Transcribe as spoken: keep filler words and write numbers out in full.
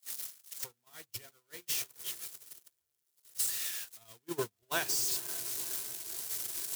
for my generation. Uh, we were blessed